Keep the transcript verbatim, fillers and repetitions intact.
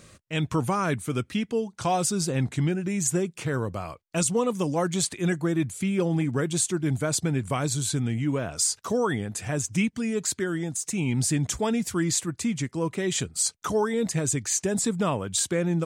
and provide for the people, causes, and communities they care about. As one of the largest integrated fee-only registered investment advisors in the U S, Corient has deeply experienced teams in twenty-three strategic locations. Corient has extensive knowledge spanning the